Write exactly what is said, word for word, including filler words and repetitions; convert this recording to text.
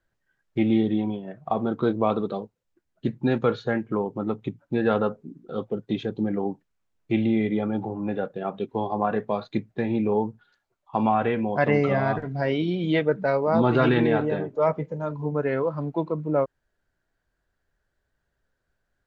Hilly area में है। आप मेरे को एक बात बताओ, कितने परसेंट लोग, मतलब कितने ज्यादा अ, प्रतिशत में लोग हिली एरिया में घूमने जाते हैं? आप देखो हमारे पास कितने ही लोग हमारे अरे मौसम का यार भाई, ये बताओ, आप मजा हिली लेने आते एरिया में हैं। तो आप इतना घूम रहे हो, हमको कब बुलाओ?